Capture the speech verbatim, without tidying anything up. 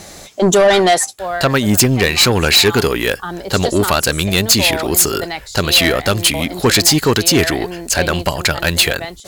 他们已经忍受了十个多月，他们无法在明年继续如此，他们需要当局或是机构的介入才能保障安全。